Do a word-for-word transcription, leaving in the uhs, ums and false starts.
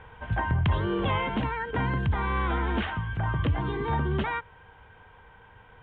Fingers down my spine, girl, you look my